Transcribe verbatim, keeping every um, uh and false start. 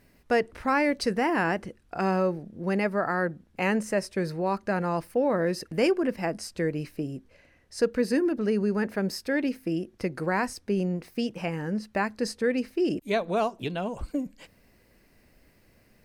But prior to that, uh, whenever our ancestors walked on all fours, they would have had sturdy feet. So presumably we went from sturdy feet to grasping feet hands back to sturdy feet. Yeah, well, you know.